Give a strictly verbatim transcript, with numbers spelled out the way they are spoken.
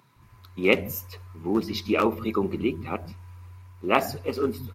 Jetzt, wo sich die Aufregung gelegt hat, lass es uns